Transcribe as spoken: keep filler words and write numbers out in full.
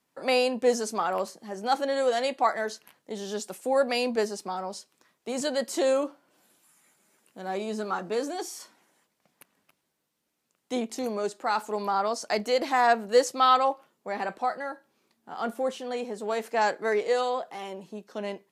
main business models. It has nothing to do with any partners. These are just the four main business models. These are the two that I use in my business. The two most profitable models. I did have this model where I had a partner. Uh, unfortunately, his wife got very ill and he couldn't